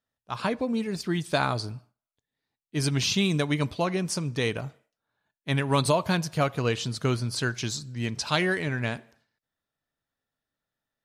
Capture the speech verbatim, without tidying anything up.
The Hypometer three thousand is a machine that we can plug in some data, and it runs all kinds of calculations, goes and searches the entire internet,